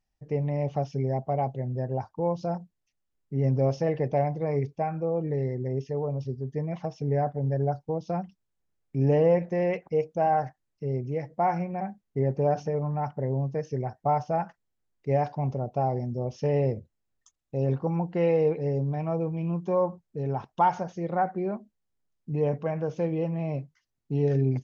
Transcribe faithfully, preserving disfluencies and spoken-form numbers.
tiene facilidad para aprender las cosas. Y entonces el que está entrevistando le, le dice, bueno, si tú tienes facilidad de aprender las cosas, léete estas eh, diez páginas y yo te voy a hacer unas preguntas y si las pasas, quedas contratado. Y entonces él como que en menos de un minuto eh, las pasa así rápido y después entonces viene y el